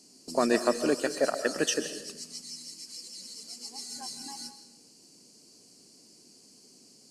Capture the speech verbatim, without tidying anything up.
quando hai fatto le chiacchierate precedenti.